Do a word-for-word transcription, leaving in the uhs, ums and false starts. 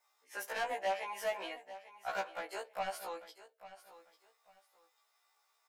Со стороны даже незаметно, а как пойдет по осоке.